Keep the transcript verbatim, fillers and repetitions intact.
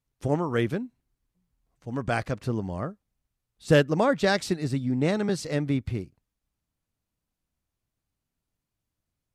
former Raven, former backup to Lamar, said Lamar Jackson is a unanimous M V P.